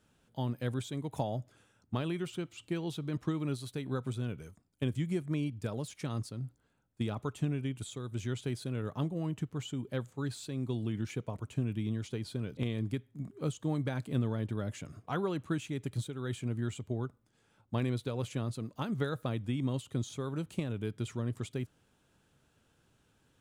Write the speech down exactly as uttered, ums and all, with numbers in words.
on every single call. My leadership skills have been proven as a state representative. And if you give me, Dallas Johnson, the opportunity to serve as your state senator, I'm going to pursue every single leadership opportunity in your state senate and get us going back in the right direction. I really appreciate the consideration of your support. My name is Dallas Johnson. I'm verified the most conservative candidate that's running for state